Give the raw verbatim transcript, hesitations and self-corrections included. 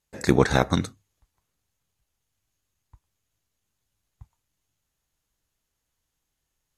Exactly what happened?